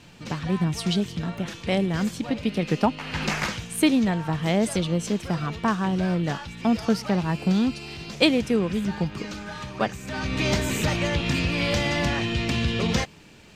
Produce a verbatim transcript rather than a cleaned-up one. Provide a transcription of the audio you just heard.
Parler d'un sujet qui m'interpelle un petit peu depuis quelques temps. C'est Lina Alvarez et je vais essayer de faire un parallèle entre ce qu'elle raconte et les théories du complot. Voilà.